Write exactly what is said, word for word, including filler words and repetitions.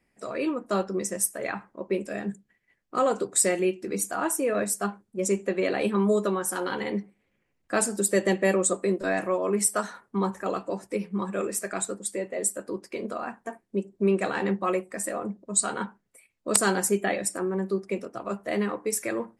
ilmoittautumisesta ja opintojen aloitukseen liittyvistä asioista. Ja sitten vielä ihan muutama sananen kasvatustieteen perusopintojen roolista matkalla kohti mahdollista kasvatustieteellistä tutkintoa, että minkälainen palikka se on osana, osana sitä, jos tämmöinen tutkintotavoitteinen opiskelu